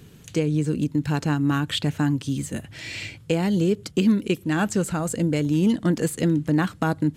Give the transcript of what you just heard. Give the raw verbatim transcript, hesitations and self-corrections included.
Der Jesuitenpater Marc Stephan Giese. Er lebt im Ignatiushaus in Berlin und ist im benachbarten